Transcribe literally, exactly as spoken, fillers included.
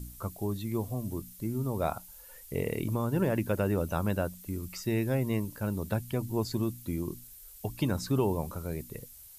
加工事業本部っていうのが、えー、今までのやり方ではダメだっていう既成概念からの脱却をするっていう大きなスローガンを掲げて